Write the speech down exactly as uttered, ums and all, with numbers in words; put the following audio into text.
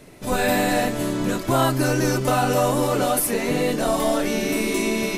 When the park a little balo lo se no